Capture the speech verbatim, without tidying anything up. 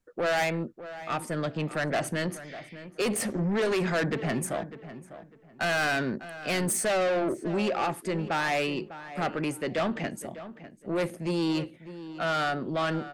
where I'm often looking for investments, it's really hard to pencil. Um, and so we often buy properties that don't pencil with the um, long,